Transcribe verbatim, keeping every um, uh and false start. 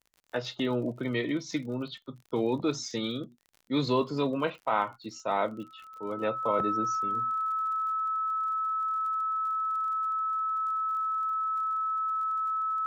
Acho que o, o primeiro e o segundo, tipo, todo, assim, e os outros algumas partes, sabe? Tipo, aleatórias, assim.